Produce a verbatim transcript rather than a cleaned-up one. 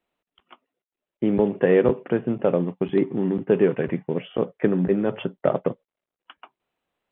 I Montero presentarono così un ulteriore ricorso che non venne accettato.